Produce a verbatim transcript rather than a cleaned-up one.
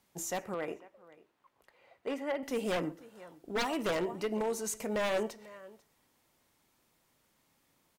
separate. They said to him, "Why then did Moses command